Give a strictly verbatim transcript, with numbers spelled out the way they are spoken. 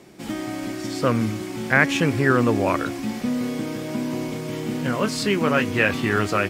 some action here in the water. Now let's see what I get here as I